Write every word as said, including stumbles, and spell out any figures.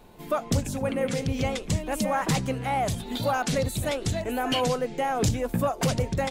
Fuck with you when they really ain't. That's why I can ask before I play the saint. And I'ma hold it down, give fuck what they think.